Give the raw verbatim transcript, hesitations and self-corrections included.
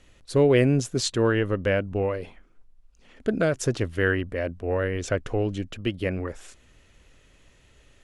So ends the story of a bad boy. But not such a very bad boy as I told you to begin with.